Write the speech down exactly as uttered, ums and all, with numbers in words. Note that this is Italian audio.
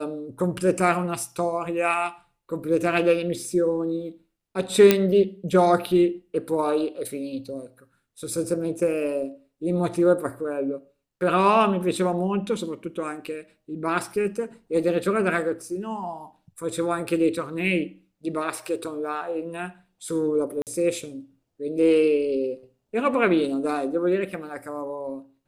um, completare una storia, completare delle missioni, accendi, giochi e poi è finito, ecco. Sostanzialmente il motivo è per quello. Però mi piaceva molto, soprattutto anche il basket, e addirittura da ragazzino facevo anche dei tornei di basket online sulla PlayStation, quindi ero bravino, dai, devo dire che me la cavavo,